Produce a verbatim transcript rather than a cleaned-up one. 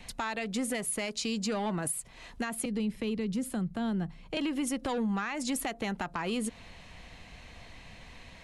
para dezessete idiomas. Nascido em Feira de Santana, ele visitou mais de setenta países